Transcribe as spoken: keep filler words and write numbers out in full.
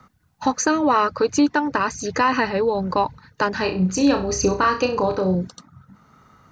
學生話佢知登打士街係喺旺角，但係唔知有冇小巴經嗰度